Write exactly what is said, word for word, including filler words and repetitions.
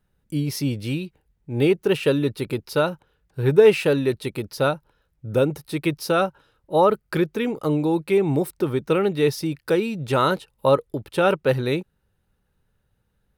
ECG, नेत्र शल्य चिकित्सा, हृदय शल्य चिकित्सा, दंत चिकित्सा और कृत्रिम अंगों के मुफ्त वितरण जैसी कई जांच और उपचार पहलें